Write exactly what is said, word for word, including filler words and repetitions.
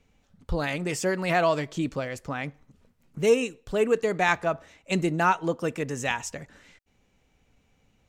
playing. They certainly had all their key players playing. They played with their backup and did not look like a disaster.